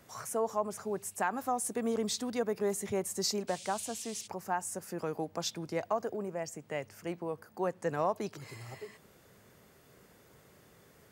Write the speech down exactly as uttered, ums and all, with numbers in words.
So kann man es kurz zusammenfassen. Bei mir im Studio begrüße ich jetzt den Gilbert Cassassus, Professor für Europastudien an der Universität Freiburg. Guten Abend. Guten Abend.